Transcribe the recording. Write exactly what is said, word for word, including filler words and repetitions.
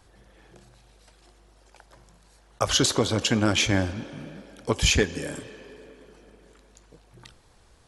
A wszystko zaczyna się od siebie.